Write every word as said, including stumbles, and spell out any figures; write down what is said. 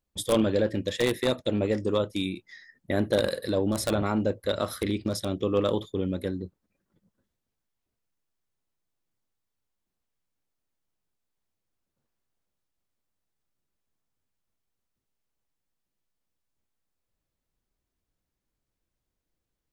مستوى المجالات، انت شايف ايه اكتر مجال دلوقتي؟ يعني انت لو مثلا عندك اخ ليك مثلا تقول له لا ادخل المجال ده.